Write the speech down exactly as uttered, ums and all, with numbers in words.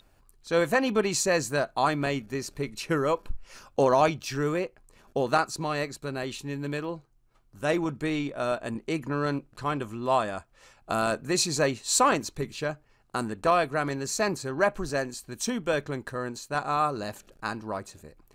So if anybody says that I made this picture up, or I drew it, or that's my explanation in the middle, they would be uh, an ignorant kind of liar. Uh, this is a science picture, and the diagram in the center represents the two Birkeland currents that are left and right of it.